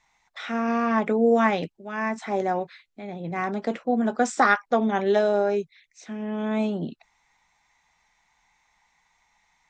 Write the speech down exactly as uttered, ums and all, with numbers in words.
ผ้าด้วย เพราะว่าใช้แล้วไหน ๆ น้ำมันก็ท่วม เราก็ซักตรงนั้นเลย ใช่